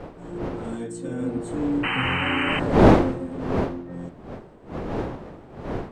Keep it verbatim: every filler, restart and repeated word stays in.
I turn to